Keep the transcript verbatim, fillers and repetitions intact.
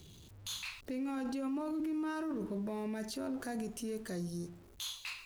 Piŋo jo mogo gimaro ruko bongo macol ka gitye ka yec.